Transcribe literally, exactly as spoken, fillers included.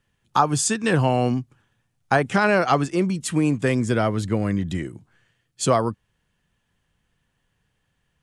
I was sitting at home. I kind of I was in between things that I was going to do. So I re-